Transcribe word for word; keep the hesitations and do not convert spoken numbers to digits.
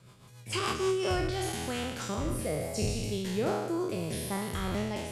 Top three or just plain concepts to keeping your food in a sunny island like